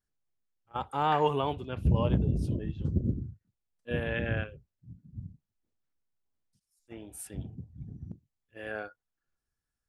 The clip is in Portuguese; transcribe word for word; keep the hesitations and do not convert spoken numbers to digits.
Ah, ah, Orlando, né? Flórida, isso mesmo. É, sim, sim. É,